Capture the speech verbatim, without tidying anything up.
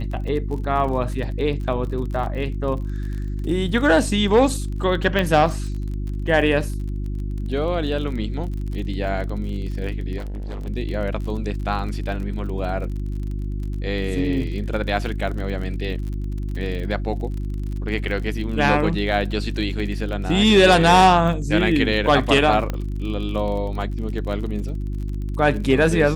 esta época, vos hacías esta, vos te gustaba esto. Y yo creo así, ¿vos qué pensás? ¿Qué harías? Yo haría lo mismo, iría con mis seres queridos, principalmente, y a ver todo un dance y estar en el mismo lugar. Eh, sí. Y trataría de acercarme, obviamente, eh, de a poco. Porque creo que si un claro. loco llega, yo soy tu hijo, y dice la nada. Sí, de la nada. Se sí, van a querer cualquiera. Apartar lo, lo máximo que pueda al comienzo. Cualquiera, entonces,